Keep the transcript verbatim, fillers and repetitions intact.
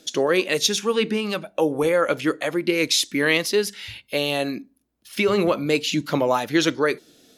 story. And it's just really being aware of your everyday experiences and feeling what makes you come alive. Here's a great